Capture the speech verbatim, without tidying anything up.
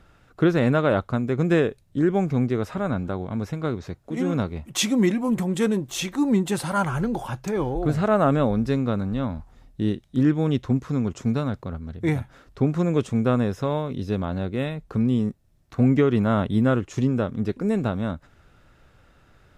그래서 엔화가 약한데 근데 일본 경제가 살아난다고 한번 생각해 보세요. 꾸준하게. 일, 지금 일본 경제는 지금 이제 살아나는 것 같아요. 그 살아나면 언젠가는요. 이 일본이 돈 푸는 걸 중단할 거란 말입니다. 예. 돈 푸는 걸 중단해서 이제 만약에 금리 동결이나 인하를 줄인다, 이제 끝낸다면